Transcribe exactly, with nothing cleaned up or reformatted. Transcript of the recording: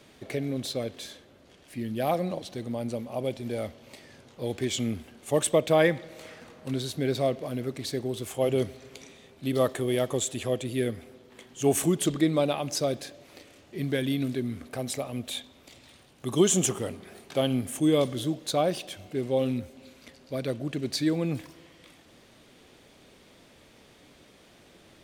Wir kennen uns seit vielen Jahren aus der gemeinsamen Arbeit in der Europäischen Volkspartei. Und es ist mir deshalb eine wirklich sehr große Freude, lieber Kyriakos, dich heute hier so früh zu Beginn meiner Amtszeit in Berlin und im Kanzleramt begrüßen zu können. Dein früher Besuch zeigt, wir wollen weiter gute Beziehungen